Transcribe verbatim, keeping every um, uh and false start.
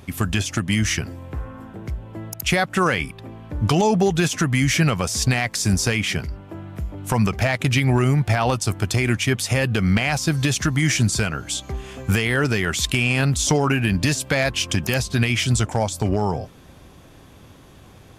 for distribution. Chapter eight. Global distribution of a snack sensation. From the packaging room, pallets of potato chips head to massive distribution centers. There, they are scanned, sorted, and dispatched to destinations across the world.